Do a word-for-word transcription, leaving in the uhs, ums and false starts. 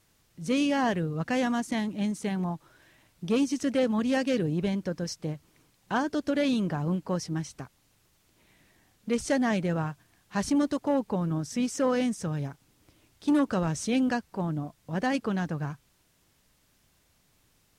ジェイアール 和歌山線沿線を芸術で盛り上げるイベントとしてアートトレインが運行しました。列車内では橋本高校の吹奏演奏や紀の川支援学校の和太鼓などが